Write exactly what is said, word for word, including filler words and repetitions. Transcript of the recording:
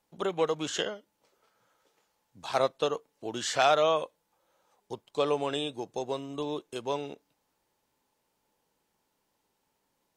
बड़ विषय भारतर ओडिशार उत्कलमणि गोपबंधु एवं